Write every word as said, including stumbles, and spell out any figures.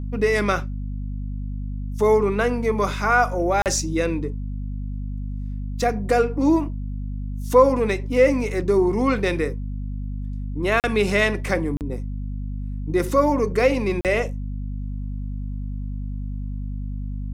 de e ma fowru nangi mo haa o waasi yande caggal ɗum fowru ne ƴeeŋi e dow rulde nde ñaami heen kañum ne nde fowru gayni nde